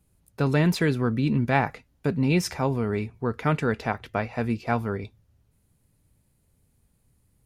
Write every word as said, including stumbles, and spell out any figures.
The lancers were beaten back, but Ney's cavalry were counterattacked by heavy cavalry.